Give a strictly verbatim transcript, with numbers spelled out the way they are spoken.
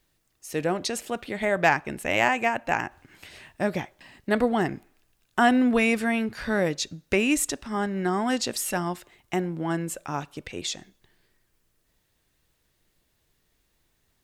So don't just flip your hair back and say, I got that. Okay. Number one, unwavering courage based upon knowledge of self and one's occupation.